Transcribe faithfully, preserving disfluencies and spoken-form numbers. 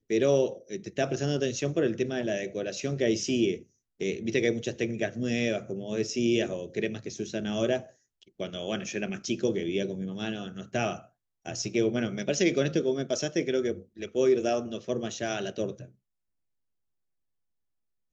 pero eh, te estaba prestando atención por el tema de la decoración que ahí sigue. Eh, viste que hay muchas técnicas nuevas, como vos decías, o cremas que se usan ahora, que cuando, bueno, yo era más chico, que vivía con mi mamá, no, no estaba. Así que, bueno, me parece que con esto que vos me pasaste, creo que le puedo ir dando forma ya a la torta.